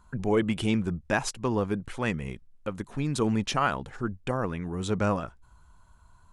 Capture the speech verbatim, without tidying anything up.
Boy became the best beloved playmate of the Queen's only child, her darling Rosabella.